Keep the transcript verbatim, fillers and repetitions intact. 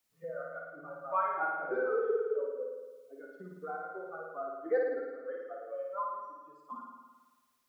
Yeah, I got two high fives. I got two practical high fives. You guys are going to race, by the way. No, this is just fun.